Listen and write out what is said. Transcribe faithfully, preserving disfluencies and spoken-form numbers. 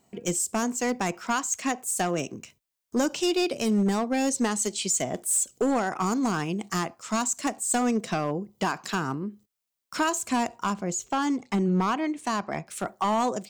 is sponsored by Crosscut Sewing. Located in Melrose, Massachusetts, or online at crosscut sewing co dot com, Crosscut offers fun and modern fabric for all of